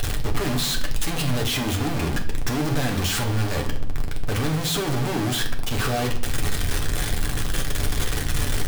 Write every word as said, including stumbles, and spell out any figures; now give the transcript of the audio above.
The prince, thinking that she was wounded, drew the bandage from her head, but when he saw the wounds, he cried,